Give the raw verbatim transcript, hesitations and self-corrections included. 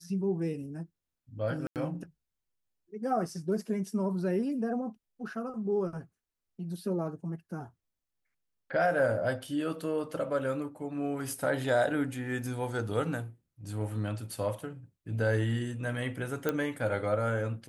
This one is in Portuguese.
desenvolverem, né? Legal. Então, legal, esses dois clientes novos aí deram uma puxada boa. E do seu lado, como é que tá? Cara, aqui eu tô trabalhando como estagiário de desenvolvedor, né? Desenvolvimento de software. E daí na minha empresa também, cara. Agora eu